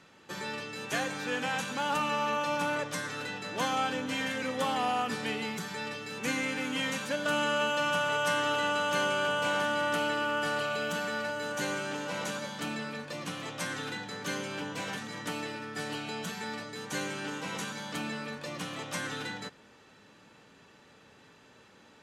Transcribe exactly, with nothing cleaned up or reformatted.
Catching at my heart, wanting you to want me, needing you to love.